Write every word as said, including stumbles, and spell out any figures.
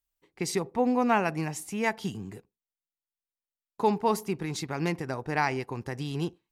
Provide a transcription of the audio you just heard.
che si oppongono alla dinastia Qing. Composti principalmente da operai e contadini,